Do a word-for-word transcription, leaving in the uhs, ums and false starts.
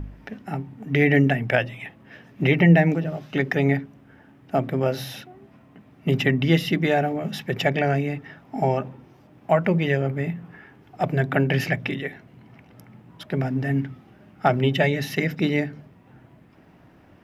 फिर आप date and time पे आ जाइए। डेट एंड टाइम को जब आप क्लिक करेंगे तो आपके पास नीचे डी एस सी भी आ रहा होगा, उस पर चेक लगाइए और ऑटो की जगह पे अपना कंट्री सेलेक्ट कीजिए। उसके बाद देन आप नीचे आइए, सेव कीजिए